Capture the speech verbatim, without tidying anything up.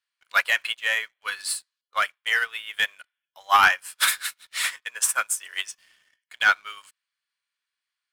like M P J was like barely even alive in the Sun series, could not move.